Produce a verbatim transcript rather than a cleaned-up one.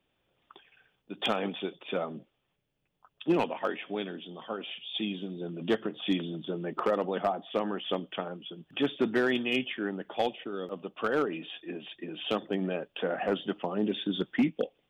the times that, um, you know, the harsh winters and the harsh seasons and the different seasons and the incredibly hot summers sometimes. And just the very nature and the culture of, of the prairies is, is something that uh, has defined us as a people.